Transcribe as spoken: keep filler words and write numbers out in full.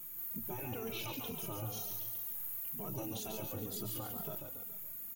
Bender is shocked at first, but then celebrates the fact that